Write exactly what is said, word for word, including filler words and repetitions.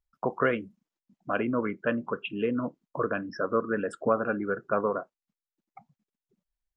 Cochrane, marino británico-chileno, organizador de la Escuadra Libertadora.